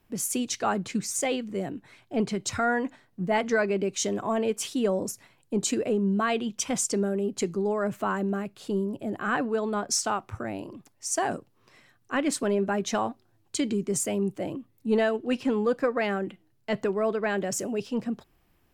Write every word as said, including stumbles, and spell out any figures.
beseech God to save them and to turn that drug addiction on its heels into a mighty testimony to glorify my King. And I will not stop praying. So I just want to invite y'all to do the same thing. You know, we can look around at the world around us and we can complain